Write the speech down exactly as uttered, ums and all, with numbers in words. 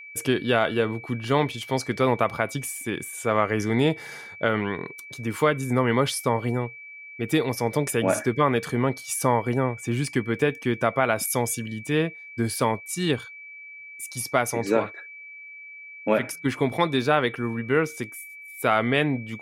Parce qu'il y a, y a beaucoup de gens, puis je pense que toi, dans ta pratique, c'est, ça va résonner, euh, qui des fois disent « Non, mais moi, je sens rien ». Mais tu sais, on s'entend que ça n'existe ouais. pas un être humain qui sent rien. C'est juste que peut-être que tu n'as pas la sensibilité de sentir ce qui se passe en exact. toi. Ouais. Ce que je comprends déjà avec le Rebirth, c'est que ça amène du coup